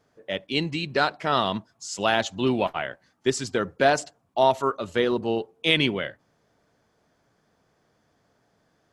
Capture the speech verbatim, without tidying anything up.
at indeed.com slash Blue Wire. This is their best offer available anywhere.